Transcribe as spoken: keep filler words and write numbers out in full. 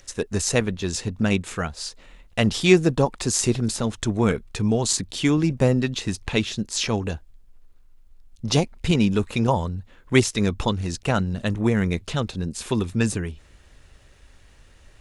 that the savages had made for us, and here the doctor set himself to work to more securely bandage his patient's shoulder. Jack Penny looking on, resting upon his gun and wearing a countenance full of misery.